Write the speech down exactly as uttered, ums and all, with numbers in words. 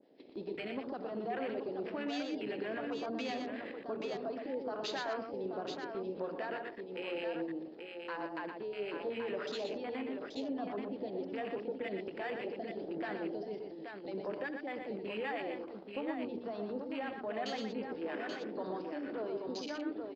y que tenemos que aprender de lo que nos fue bien y lo que no nos fue tan bien, porque los países desarrollados, sin, sin importar eh, a, a qué, qué ideología tienen, tienen una política industrial que fue planificada y que está ejecutando. Entonces, la importancia de esta actividad es cómo nuestra industria, poner la industria como centro de discusión